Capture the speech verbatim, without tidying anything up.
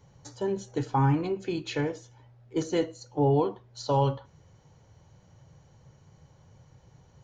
Boston's defining feature is its Old Salt.